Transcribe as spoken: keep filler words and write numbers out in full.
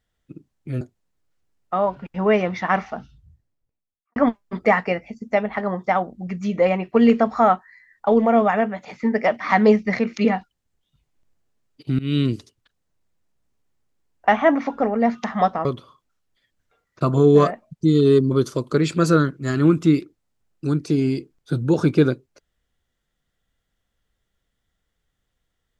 من- اه هوايه مش عارفه، حاجه ممتعه كده، تحس بتعمل حاجه ممتعه وجديده يعني، كل طبخه اول مره بعملها بتحس انت كده بحماس داخل فيها. مم. انا حابه بفكر والله افتح مطعم. برضه. طب هو ف- انت ما بتفكريش مثلا يعني وانت وانت تطبخي كده،